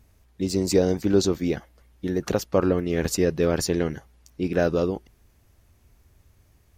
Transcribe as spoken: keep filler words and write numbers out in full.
Licenciado en Filosofía y Letras por la Universidad de Barcelona y graduado